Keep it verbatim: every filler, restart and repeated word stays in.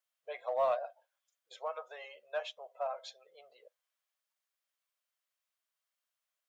Meghalaya is one of the national parks in India.